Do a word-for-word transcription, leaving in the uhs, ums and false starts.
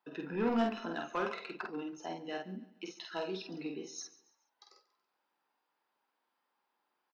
Bemühungen von Erfolg gekrönt sein werden, ist freilich ungewiss.